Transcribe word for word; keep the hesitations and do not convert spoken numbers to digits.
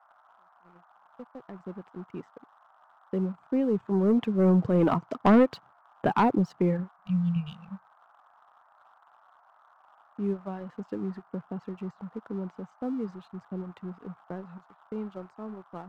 different exhibits and pieces. They move freely from room to room, playing off the art, the atmosphere, and one another. U of I Assistant Music Professor Jason Pickerman says some musicians come into his improvisers exchange ensemble class